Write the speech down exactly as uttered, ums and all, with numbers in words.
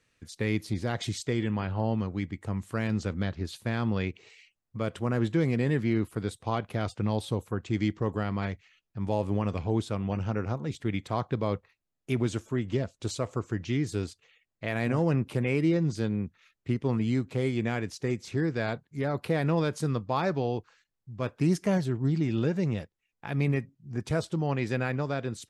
States. He's actually stayed in my home and we become friends. I've met his family. But when I was doing an interview for this podcast and also for a T V program I involved in, one of the hosts on one hundred Huntley Street, he talked about it was a free gift to suffer for Jesus. And I know when Canadians and people in the U K, United States hear that, yeah, okay, I know that's in the Bible, but these guys are really living it. I mean, it, the testimonies, and I know that ins-